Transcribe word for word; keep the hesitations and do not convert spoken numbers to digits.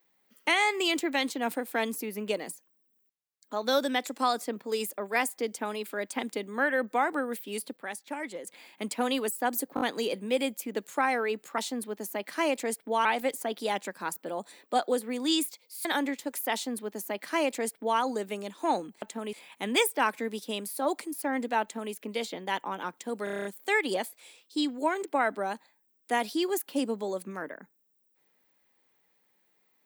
and the intervention of her friend Susan Guinness. Although the Metropolitan Police arrested Tony for attempted murder, Barbara refused to press charges, and Tony was subsequently admitted to the Priory Prussians with a psychiatrist private psychiatric hospital, but was released and undertook sessions with a psychiatrist while living at home. Tony and this doctor became so concerned about Tony's condition that on October thirtieth, he warned Barbara that he was capable of murder.